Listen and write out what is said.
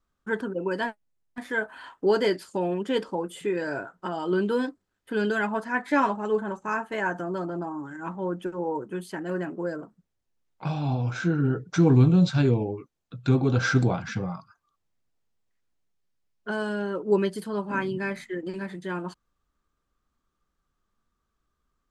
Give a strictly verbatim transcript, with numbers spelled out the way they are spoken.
不是特别贵，但但是我得从这头去呃伦敦，去伦敦，然后它这样的话，路上的花费啊等等等等，然后就就显得有点贵了。哦，是只有伦敦才有德国的使馆是吧？呃，我没记错的话，应该是应该是这样的。